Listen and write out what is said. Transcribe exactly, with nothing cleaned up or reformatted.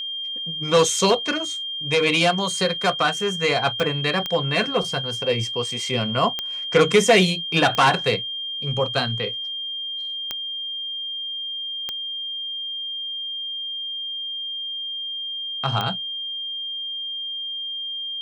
Nosotros deberíamos ser capaces de aprender a ponerlos a nuestra disposición, ¿no? Creo que es ahí la parte importante. Ajá.